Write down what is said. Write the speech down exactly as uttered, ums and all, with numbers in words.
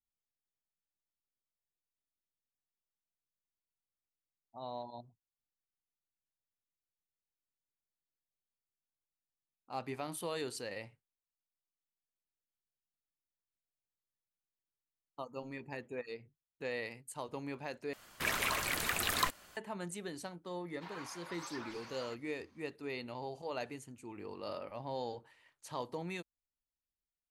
哦啊，比方说有谁？草东没有派对，对，草东没有派对。他们基本上都原本是非主流的乐乐队，然后后来变成主流了。然后草东没有